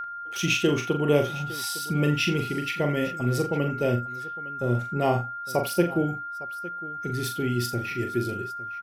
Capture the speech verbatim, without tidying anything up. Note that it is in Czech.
Příště už to bude s menšími chybičkami a nezapomeňte, na Substacku existují starší epizody.